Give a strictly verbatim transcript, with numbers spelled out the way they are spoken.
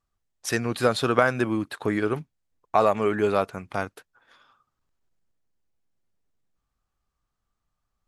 Senin ultiden sonra ben de bir ulti koyuyorum. Adamlar ölüyor zaten pert.